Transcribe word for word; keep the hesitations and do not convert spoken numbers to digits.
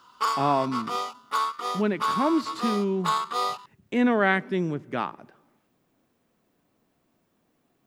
Um, when it comes to interacting with God,